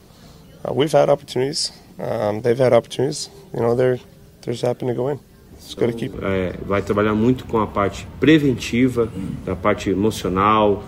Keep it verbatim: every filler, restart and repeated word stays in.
Uh, we've had opportunities. Um, they've had opportunities. You know, they're they're just happen to go in. It's got to keep. É, vai trabalhar muito com a parte preventiva, a parte emocional,